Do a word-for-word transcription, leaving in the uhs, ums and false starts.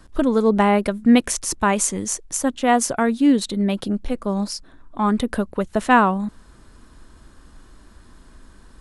Put a little bag of mixed spices, such as are used in making pickles, on to cook with the fowl.